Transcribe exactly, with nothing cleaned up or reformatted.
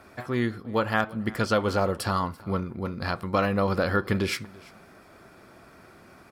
exactly what happened because I was out of town when, when it happened, but I know that her condition